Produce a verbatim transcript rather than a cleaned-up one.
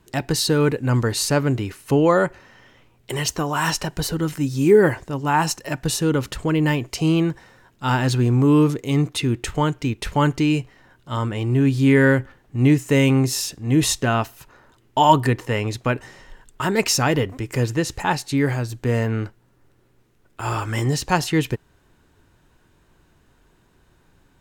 episode number seventy-four, and it's the last episode of the year, the last episode of twenty nineteen, uh, as we move into twenty twenty, um, a new year, new things, new stuff, all good things, but I'm excited because this past year has been, oh man, this past year has been